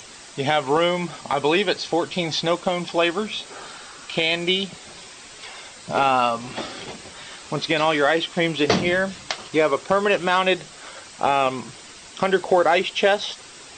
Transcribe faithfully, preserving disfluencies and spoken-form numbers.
You have room, I believe it's fourteen snow cone flavors, candy. Um, once again, all your ice creams in here. You have a permanent mounted um, one hundred quart ice chest.